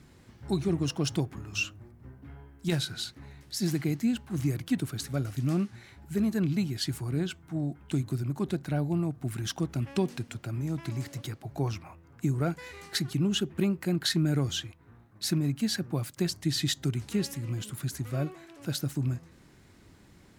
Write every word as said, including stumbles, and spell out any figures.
Ο Γιώργος Κωστόπουλος. Γεια σας. Στις δεκαετίες που διαρκεί το Φεστιβάλ Αθηνών, δεν ήταν λίγες οι φορές που το οικοδομικό τετράγωνο που βρισκόταν τότε το ταμείο τυλίχτηκε από κόσμο. Η ουρά ξεκινούσε πριν καν ξημερώσει. Σε μερικές από αυτές τις ιστορικές στιγμές του φεστιβάλ θα σταθούμε